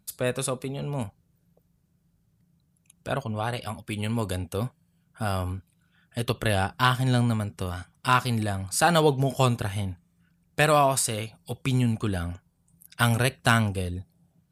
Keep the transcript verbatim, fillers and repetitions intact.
Respeto sa opinion mo. Pero kunwari, ang opinion mo ganito. Um, ito pre, ah, akin lang naman to. Ah. Akin lang. Sana wag mo kontrahin. Pero ako kasi, opinion ko lang, ang rectangle